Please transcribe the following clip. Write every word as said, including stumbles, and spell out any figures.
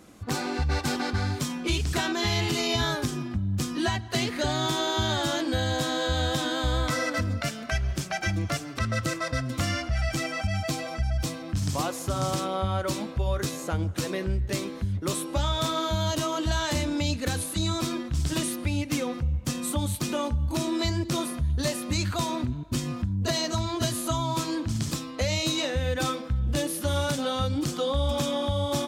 Y Camelia, la tejana. Pasaron por San Clemente los paros, la emigración les pidió sus documentos, les dijo de dónde son. Ella era de San Antón.